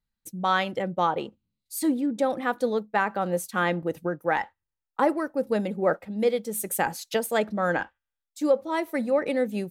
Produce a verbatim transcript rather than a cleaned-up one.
mind and body, so you don't have to look back on this time with regret. I work with women who are committed to success, just like Myrna. To apply for your interview